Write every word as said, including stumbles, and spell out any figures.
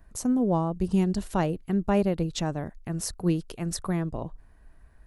on the wall began to fight and bite at each other and squeak and scramble.